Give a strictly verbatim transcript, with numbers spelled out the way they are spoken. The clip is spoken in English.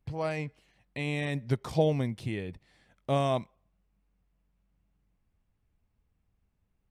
play, and the Coleman kid. Um,